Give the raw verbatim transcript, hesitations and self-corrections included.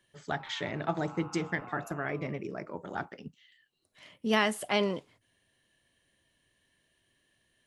reflection of like the different parts of our identity like overlapping. Yes. And